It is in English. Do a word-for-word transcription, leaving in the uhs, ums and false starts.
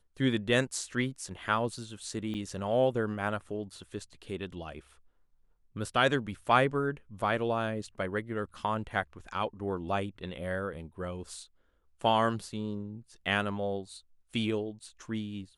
through the dense streets and houses of cities and all their manifold sophisticated life, must either be fibered, vitalized by regular contact with outdoor light and air and growths, farm scenes, animals, fields, trees,